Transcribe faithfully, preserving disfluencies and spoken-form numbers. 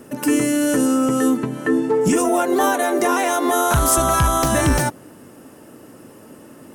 You, you want more than diamond. I'm so glad.